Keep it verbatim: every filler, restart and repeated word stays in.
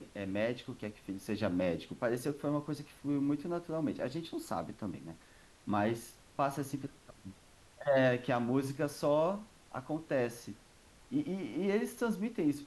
é médico, quer que o filho seja médico. Pareceu que foi uma coisa que fluiu muito naturalmente. A gente não sabe também, né? Mas passa assim é, que a música só acontece. E, e- e eles transmitem isso